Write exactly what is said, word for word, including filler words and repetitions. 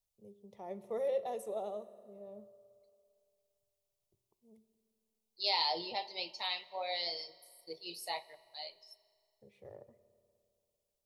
making time for it as well, you know. Yeah, you have to make time for it. It's a huge sacrifice. For sure.